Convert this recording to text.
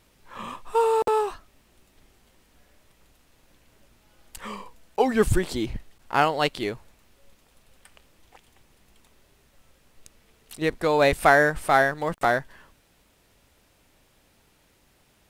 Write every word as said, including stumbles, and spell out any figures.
Oh, you're freaky. I don't like you. Yep, go away. Fire, fire, more fire.